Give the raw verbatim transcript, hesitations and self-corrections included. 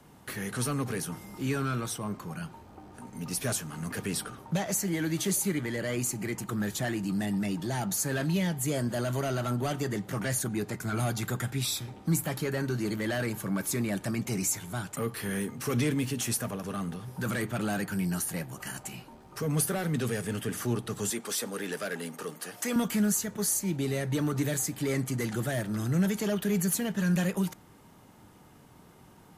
Ok, cosa hanno preso? Io non lo so ancora. Mi dispiace, ma non capisco. Beh, se glielo dicessi rivelerei i segreti commerciali di Man-Made Labs. La mia azienda lavora all'avanguardia del progresso biotecnologico, capisce? Mi sta chiedendo di rivelare informazioni altamente riservate. Ok, può dirmi chi ci stava lavorando? Dovrei parlare con i nostri avvocati. Può mostrarmi dove è avvenuto il furto, così possiamo rilevare le impronte? Temo che non sia possibile, abbiamo diversi clienti del governo. Non avete l'autorizzazione per andare oltre...